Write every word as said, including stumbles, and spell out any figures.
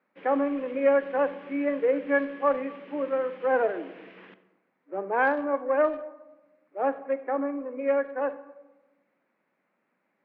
Coming near trustee and agent for his poorer brethren, the man of wealth thus becoming the mere trustee